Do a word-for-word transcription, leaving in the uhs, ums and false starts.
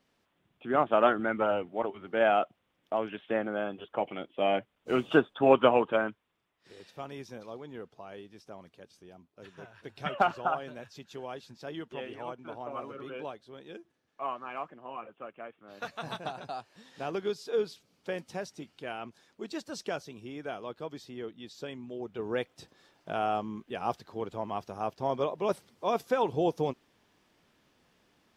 to be honest, I don't remember what it was about. I was just standing there and just copping it. So it was just towards the whole turn. Yeah, it's funny, isn't it? Like when you're a player, you just don't want to catch the um, the, the coach's eye in that situation. So you were probably yeah, hiding behind one of the big bit. blokes, weren't you? Oh, mate, I can hide. It's okay for me. Now, look, it was, it was fantastic. Um, we're just discussing here, though. Like, obviously, you, you seem more direct, um, yeah, after quarter time, after half time. But, but I, I felt Hawthorn